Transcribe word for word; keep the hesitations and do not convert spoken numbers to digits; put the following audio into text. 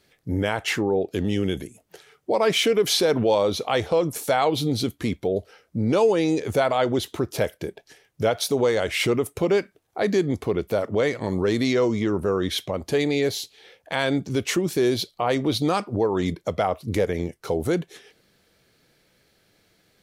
natural immunity. What I should have said was I hugged thousands of people knowing that I was protected. That's the way I should have put it. I didn't put it that way. On radio, you're very spontaneous. And the truth is, I was not worried about getting COVID.